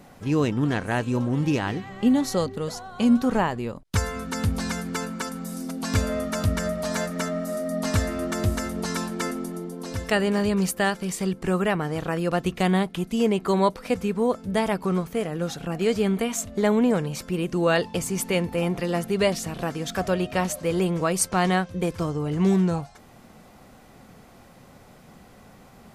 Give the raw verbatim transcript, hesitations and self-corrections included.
Dio en una radio mundial y nosotros en tu radio. Cadena de Amistad es el programa de Radio Vaticana que tiene como objetivo dar a conocer a los radioyentes la unión espiritual existente entre las diversas radios católicas de lengua hispana de todo el mundo.